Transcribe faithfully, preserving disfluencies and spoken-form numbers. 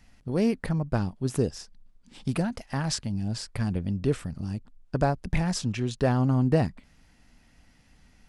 The way it come about was this. He got to asking us, kind of indifferent-like, about the passengers down on deck.